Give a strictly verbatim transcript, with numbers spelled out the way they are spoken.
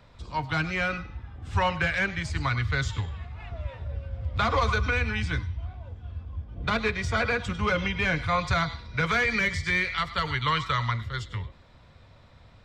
of Ghanaians from the N D C manifesto. That was the main reason that they decided to do a media encounter the very next day after we launched our manifesto.